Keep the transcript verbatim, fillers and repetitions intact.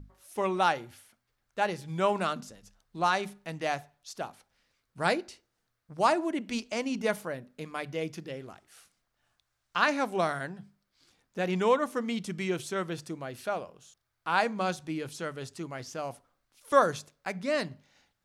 for life. That is no nonsense. Life and death stuff, right? Why would it be any different in my day-to-day life? I have learned that in order for me to be of service to my fellows, I must be of service to myself first. Again,